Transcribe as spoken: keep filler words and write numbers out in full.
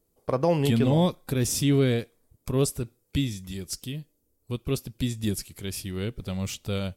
продал мне кино. Кино красивое, просто пиздецки. Вот просто пиздецки красивое, потому что